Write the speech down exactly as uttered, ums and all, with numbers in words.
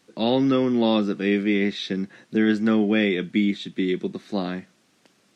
all known laws of aviation, there is no way a bee should be able to fly.